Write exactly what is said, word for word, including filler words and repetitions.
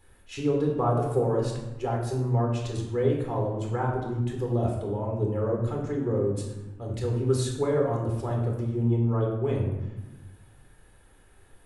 Shielded by the forest, Jackson marched his gray columns rapidly to the left along the narrow country roads until he was square on the flank of the Union right wing.